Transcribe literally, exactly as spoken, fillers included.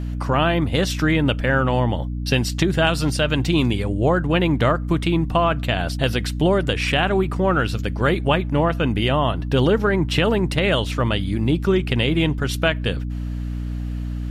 crime, history, and the paranormal. Since two thousand seventeen, the award-winning Dark Poutine podcast has explored the shadowy corners of the Great White North and beyond, delivering chilling tales from a uniquely Canadian perspective.